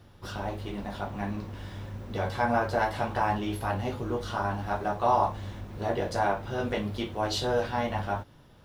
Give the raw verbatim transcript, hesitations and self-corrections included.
ค้าอีกทีนึงนะครับงั้นเดี๋ยวทางเราจะทำการรีฟันให้คุณลูกค้านะครับแล้วก็แล้วเดี๋ยวจะเพิ่มเป็นกิฟต์วอเชอร์ให้นะครับ